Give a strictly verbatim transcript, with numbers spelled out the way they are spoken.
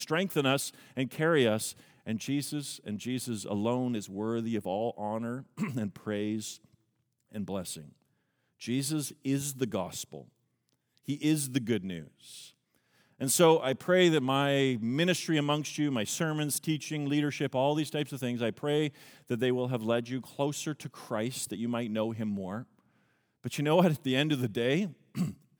strengthen us and carry us. And Jesus and Jesus alone is worthy of all honor and praise and blessing. Jesus is the gospel. He is the good news. And so I pray that my ministry amongst you, my sermons, teaching, leadership, all these types of things, I pray that they will have led you closer to Christ, that you might know him more. But you know what? At the end of the day,